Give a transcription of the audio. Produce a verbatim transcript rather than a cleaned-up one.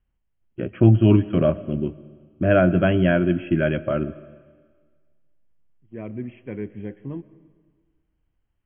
Ya çok zor bir soru aslında bu. Herhalde ben yerde bir şeyler yapardım. Yerde bir şeyler yapacaksın ama